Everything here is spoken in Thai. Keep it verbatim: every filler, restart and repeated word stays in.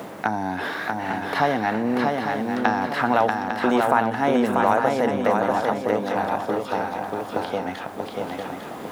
ถ้าอย่างนั้นถ้าอย่างนั้นทางเรารีฟันให้หนึ่งร้อยเปอร์เซ็นต์เต็มเลยครับคุณลูกค้าคุณลูกค้าโอเคไหมครับโอเคไหมครับ